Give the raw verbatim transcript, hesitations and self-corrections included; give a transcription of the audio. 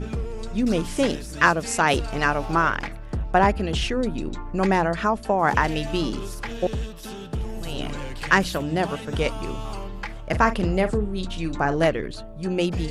You may think out of sight and out of mind, but I can assure you, no matter how far I may be, I shall never forget you. If I can never reach you by letters, you may be